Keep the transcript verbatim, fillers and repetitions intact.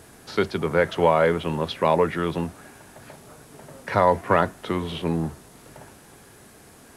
consisted of ex-wives and astrologers and chiropractors and